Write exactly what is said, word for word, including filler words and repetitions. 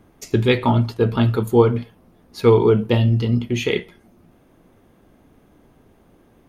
the Vic onto the plank of wood, so it would bend into shape.